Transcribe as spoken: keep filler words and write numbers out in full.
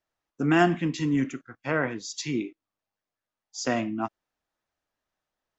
The man continued to prepare his tea, saying nothing.